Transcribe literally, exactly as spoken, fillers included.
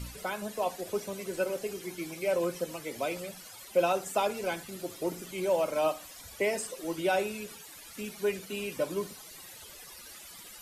fan है तो आपको खुश होने की जरूरत है, क्योंकि टीम इंडिया रोहित शर्मा के अगुवाई में फिलहाल सारी रैंकिंग को फोड़ चुकी है और test, ODI, T twenty, W